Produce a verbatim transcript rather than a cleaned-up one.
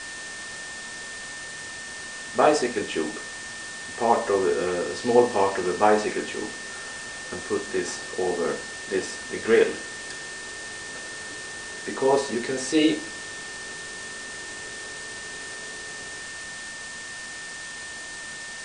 bicycle tube, part of a, a small part of a bicycle tube, and put this over this the grill, because you can see